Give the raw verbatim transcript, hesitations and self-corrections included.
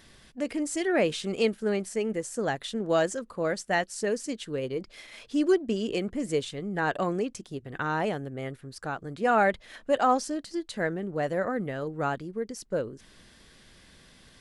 The consideration influencing this selection was, of course, that so situated, he would be in position not only to keep an eye on the man from Scotland Yard, but also to determine whether or no Roddy were disposed.